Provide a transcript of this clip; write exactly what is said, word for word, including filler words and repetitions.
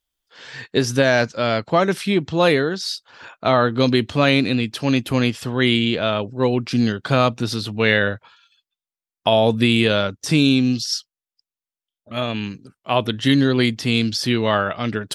is that uh, quite a few players are going to be playing in the twenty twenty-three uh, World Junior Cup. This is where all the uh, teams, um, all the junior league teams who are under